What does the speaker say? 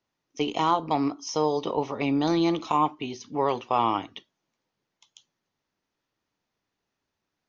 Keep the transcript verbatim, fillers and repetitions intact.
The album sold over a million copies worldwide.